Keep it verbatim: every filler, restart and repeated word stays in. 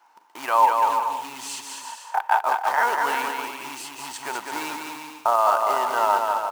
you know, he's apparently he's, he's going to be uh, in. Uh,